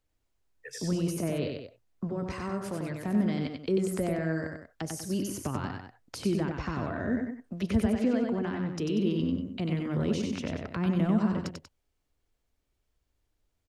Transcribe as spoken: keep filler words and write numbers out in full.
when you say more powerful in your feminine, is there a sweet spot to that power? Because I feel like when I'm dating and in a relationship, I know how to